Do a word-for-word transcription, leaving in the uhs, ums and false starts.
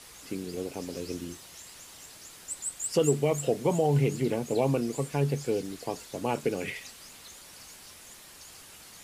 จริงเราจะทำอะไรกันดีสรุปว่าผมก็มองเห็นอยู่นะแต่ว่ามันค่อนข้างจะเกินความสามารถไปหน่อย